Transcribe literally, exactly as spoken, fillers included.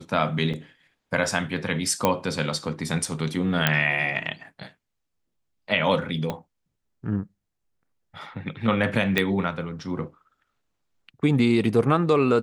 ascoltabili. Per esempio, Travis Scott, se lo ascolti senza autotune, è, è orrido. Mm. Non ne prende una, te lo giuro. Quindi, ritornando al